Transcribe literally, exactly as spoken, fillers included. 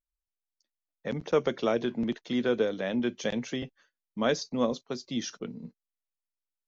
Ämter bekleideten Mitglieder der Landed Gentry meist nur aus Prestigegründen.